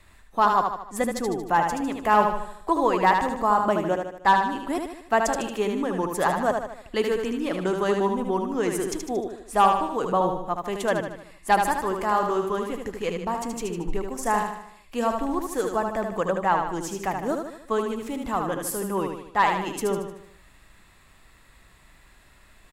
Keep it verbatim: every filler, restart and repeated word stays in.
Khoa học, dân chủ và trách nhiệm cao, Quốc hội đã thông qua bảy luật, tám nghị quyết và cho ý kiến mười một dự án luật, lấy phiếu tín nhiệm đối với bốn mươi bốn người giữ chức vụ do Quốc hội bầu hoặc phê chuẩn, giám sát tối cao đối với việc thực hiện ba chương trình mục tiêu quốc gia. Kỳ họp thu hút sự quan tâm của đông đảo cử tri cả nước với những phiên thảo luận sôi nổi tại nghị trường.